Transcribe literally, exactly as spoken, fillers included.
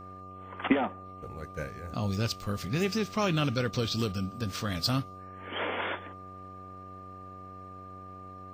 Yeah. Something like that, yeah. Oh, that's perfect. There's probably not a better place to live than, than France, huh?